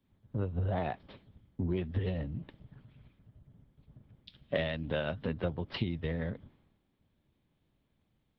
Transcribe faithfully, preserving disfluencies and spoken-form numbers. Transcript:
that within. And uh, the double T there